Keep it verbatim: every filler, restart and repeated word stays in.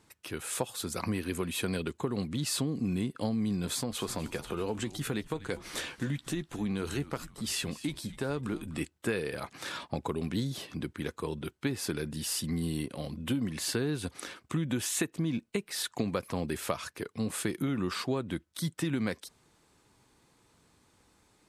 Forces armées révolutionnaires de Colombie sont nées en mille neuf cent soixante-quatre. Leur objectif à l'époque, lutter pour une répartition équitable des terres. En Colombie, depuis l'accord de paix, cela dit signé en deux mille seize, plus de sept mille ex-combattants des FARC ont fait eux le choix de quitter le maquis.